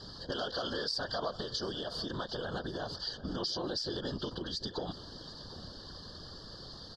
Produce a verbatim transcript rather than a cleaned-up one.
El alcalde sacaba pecho y afirma que la Navidad no solo es el evento turístico